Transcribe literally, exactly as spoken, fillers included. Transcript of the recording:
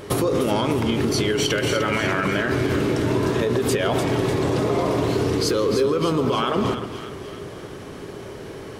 Foot long, you can see her stretched out on my arm there, head to tail. So they live on the bottom.